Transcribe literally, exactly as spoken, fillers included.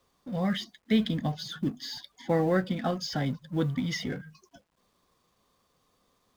Or taking off suits for working outside would be easier.